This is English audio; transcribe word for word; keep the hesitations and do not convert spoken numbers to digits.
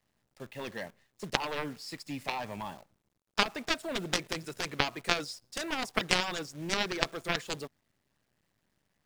per kilogram. It's one dollar sixty-five a mile. I think that's one of the big things to think about, because ten miles per gallon is near the upper thresholds of